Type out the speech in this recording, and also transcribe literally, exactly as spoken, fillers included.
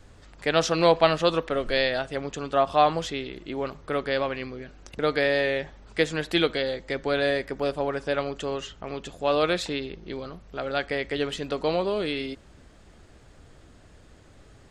que no son nuevos para nosotros, pero que hacía mucho no trabajábamos y, y bueno, creo que va a venir muy bien. Creo que, que es un estilo que, que, puede, que puede favorecer a muchos, a muchos jugadores y, y bueno, la verdad que, que yo me siento cómodo y...